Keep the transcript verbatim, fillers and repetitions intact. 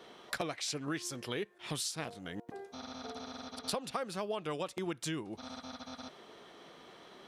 collection recently. How saddening. Sometimes I wonder what he would do.